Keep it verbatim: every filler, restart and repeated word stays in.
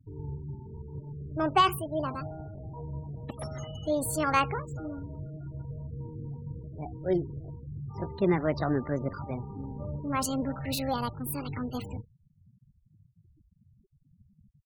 Mon père s'est vu là-bas. T'es ici en vacances ou... euh, Oui, sauf que ma voiture me pose des problèmes. Moi j'aime beaucoup jouer à la console à Camberto.